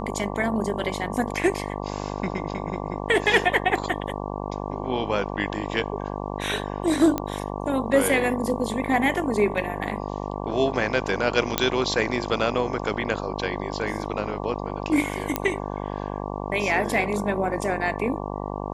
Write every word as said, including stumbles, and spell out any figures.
Kitchen पड़ा, मुझे परेशान मत कर। वो बात भी ठीक है। तो ऑब्वियस है, अगर मुझे कुछ भी खाना है तो मुझे ही बनाना है। वो मेहनत है ना, अगर मुझे रोज चाइनीज बनाना हो, मैं कभी ना खाऊं चाइनीज। चाइनीज बनाने में बहुत मेहनत लगती है। नहीं यार, चाइनीज मैं बहुत अच्छा बनाती हूँ।